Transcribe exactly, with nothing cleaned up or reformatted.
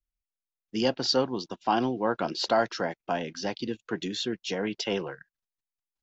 The episode was the final work on "Star Trek" by executive producer Jeri Taylor.